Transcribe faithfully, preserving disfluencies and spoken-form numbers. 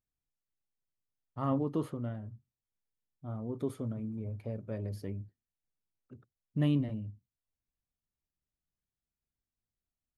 हाँ वो तो सुना है। हाँ वो तो सुना ही है, खैर पहले से ही। नहीं नहीं।